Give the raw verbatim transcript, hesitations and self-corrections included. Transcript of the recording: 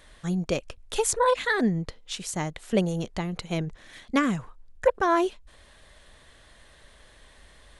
"Fine, Dick. Kiss my hand," she said, flinging it down to him. "Now, goodbye."